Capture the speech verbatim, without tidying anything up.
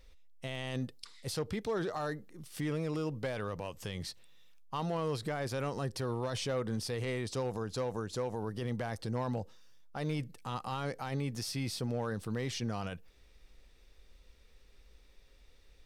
And so people are, are feeling a little better about things. I'm one of those guys, I don't like to rush out and say, hey, it's over, it's over, it's over, we're getting back to normal. I need uh, I, I need to see some more information on it.